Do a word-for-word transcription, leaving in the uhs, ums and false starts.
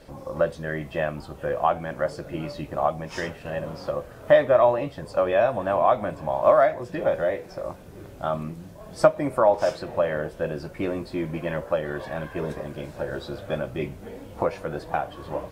legendary gems with the augment recipe, so you can augment your ancient items. So, hey, I've got all ancients. Oh yeah, well now augment them all. All right, let's do it, right? So, um, something for all types of players that is appealing to beginner players and appealing to endgame players has been a big push for this patch as well.